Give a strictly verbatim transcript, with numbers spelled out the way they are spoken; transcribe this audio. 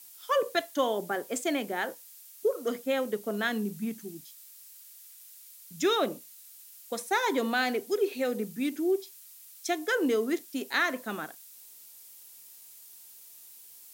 hol pettowobal e Sénégal ɓurɗo heewde ko nanni bituuji. Jooni ko Sadio Mané ɓuri heewde bituuji caggal nde o wirti Henry Camara.